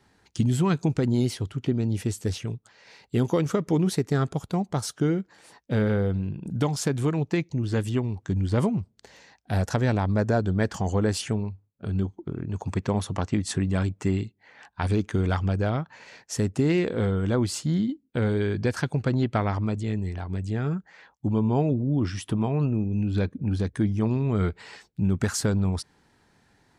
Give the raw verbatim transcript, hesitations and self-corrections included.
qui nous ont accompagnés sur toutes les manifestations. Et encore une fois, pour nous, c'était important parce que euh, dans cette volonté que nous avions, que nous avons, à travers l'Armada, de mettre en relation euh, nos, euh, nos compétences en partie de solidarité avec euh, l'Armada, ça a été euh, là aussi euh, d'être accompagné par l'Armadienne et l'Armadien au moment où justement nous, nous, acc- nous accueillons euh, nos personnes en